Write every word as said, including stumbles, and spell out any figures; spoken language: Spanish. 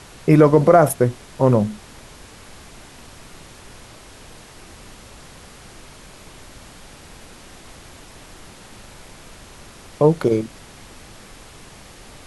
¿Y lo compraste o no? Ok.